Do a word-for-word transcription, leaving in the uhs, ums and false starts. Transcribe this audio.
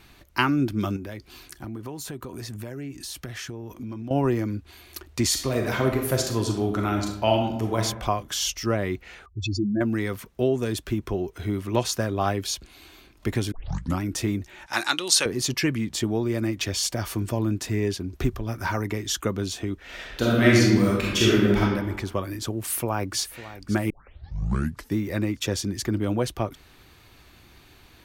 and Monday. And we've also got this very special memoriam display that Harrogate Festivals have organised on the West Park Stray, which is in memory of all those people who've lost their lives because of COVID nineteen. And, and also it's a tribute to all the N H S staff and volunteers and people like the Harrogate Scrubbers who done amazing work during the pandemic as well. And it's all flags, flags. made the N H S, and it's going to be on West Park